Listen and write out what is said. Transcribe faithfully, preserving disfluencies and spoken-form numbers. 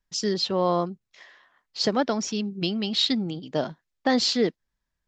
是说什么东西明明是你的，但是